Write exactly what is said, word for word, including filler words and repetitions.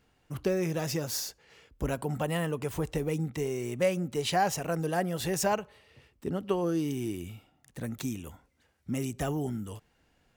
Ustedes, gracias por acompañar en lo que fue este veinte veinte ya, cerrando el año, César. Te noto hoy tranquilo, meditabundo.